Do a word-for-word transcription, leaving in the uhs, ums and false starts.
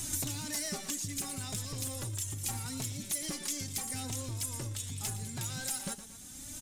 सारे खुशी मनाओ, साईं के गीत गाओ।